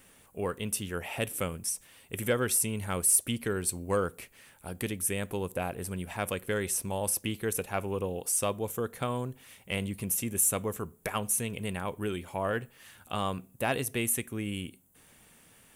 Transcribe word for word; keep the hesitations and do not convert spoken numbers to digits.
or into your headphones. If you've ever seen how speakers work, a good example of that is when you have like very small speakers that have a little subwoofer cone and you can see the subwoofer bouncing in and out really hard. Um, that is basically